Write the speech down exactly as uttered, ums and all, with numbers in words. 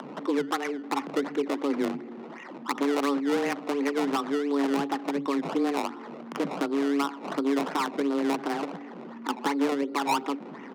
taky vypadají prakticky totožně. A ten rozdíl je v tom, že když zazumujeme, tak tady končíme na těch sedmdesáti milimetrů a tady vypadá to